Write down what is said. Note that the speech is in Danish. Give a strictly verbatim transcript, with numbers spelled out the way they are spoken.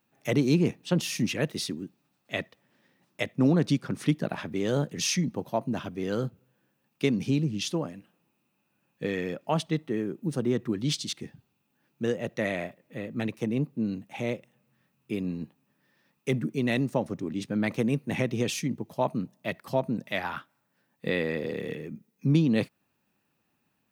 er det ikke, sådan synes jeg, det ser ud, at, at nogle af de konflikter, der har været, eller syn på kroppen, der har været gennem hele historien, øh, også lidt øh, ud fra det her dualistiske, med at der, øh, man kan enten have en, en, en anden form for dualisme, man kan enten have det her syn på kroppen, at kroppen er øh, min